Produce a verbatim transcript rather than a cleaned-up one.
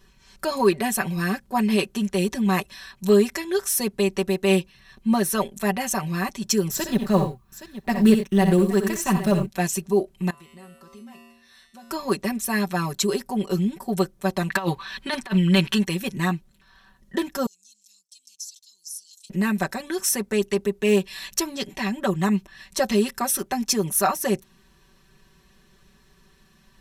cơ hội đa dạng hóa quan hệ kinh tế thương mại với các nước xê pê tê pê pê, mở rộng và đa dạng hóa thị trường xuất nhập khẩu, đặc biệt là đối với các sản phẩm và dịch vụ mà Việt Nam có thế mạnh, và cơ hội tham gia vào chuỗi cung ứng khu vực và toàn cầu, nâng tầm nền kinh tế Việt Nam. Đơn cử Việt Nam và các nước xê pê tê pê pê trong những tháng đầu năm cho thấy có sự tăng trưởng rõ rệt